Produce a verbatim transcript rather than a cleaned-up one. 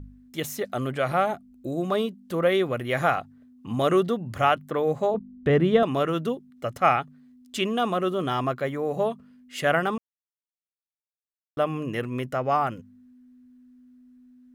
इत्यस्य अनुजः ऊमैत्तुरैवर्यः मरुदुभ्रात्रोः पेरियमरुदु तथा चिन्नमरुदु नामकयोः शरणं निर्मितवान्।